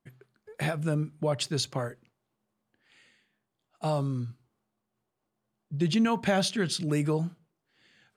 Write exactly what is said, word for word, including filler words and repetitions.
have them watch this part. Um, did you know, Pastor, it's legal